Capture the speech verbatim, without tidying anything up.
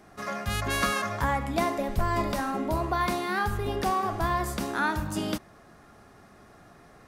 आदल्या तेंपार जावं बोंबाय आफ्रिका भास आमची